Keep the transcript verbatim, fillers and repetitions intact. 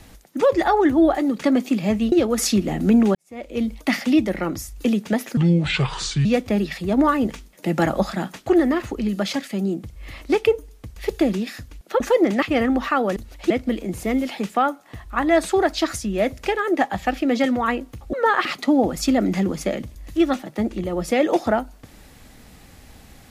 البعد الأول هو أنه التماثيل هذه هي وسيلة من وسائل تخليد الرمز اللي تمثل شخصية تاريخية معينة. بعبارة أخرى، كنا نعرف أن البشر فانين، لكن في التاريخ فن أحيانا المحاولة من الإنسان للحفاظ على صورة شخصيات كان عندها أثر في مجال معين، وما أحد هو وسيلة من هالوسائل إضافة إلى وسائل أخرى.